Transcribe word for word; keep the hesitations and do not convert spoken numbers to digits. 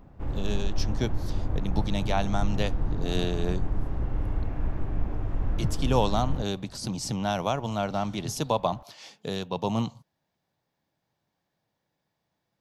E, çünkü hani bugüne gelmemde e, etkili olan e, bir kısım isimler var. Bunlardan birisi babam. E, babamın